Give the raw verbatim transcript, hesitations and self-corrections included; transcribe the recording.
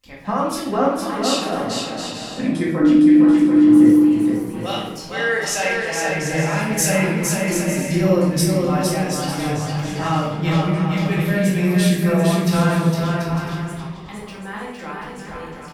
Thank you for thank you for thank you for Well, we're excited. excited. I'm excited. Excited. Excited to deal with this podcast. Um, you know, you've been friends in the industry for a long time.